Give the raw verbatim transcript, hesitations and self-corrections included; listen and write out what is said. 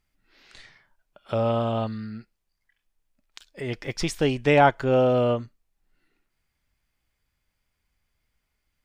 Există ideea că